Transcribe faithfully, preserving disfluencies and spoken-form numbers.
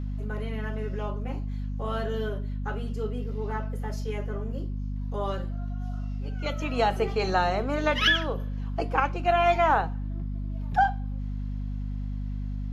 हमारे नैना मेरे ब्लॉग में। और अभी जो भी होगा आपके साथ शेयर करूंगी। और ये क्या चिड़िया से खेल रहा है मेरे लड्डू, क्या कराएगा।